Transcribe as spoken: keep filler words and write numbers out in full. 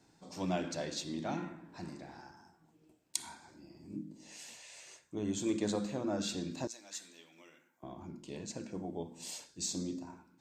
구원할 자이심이라 하니라. 아멘. 우리 예수님께서 태어나신 탄생하신 내용을 함께 살펴보고 있습니다.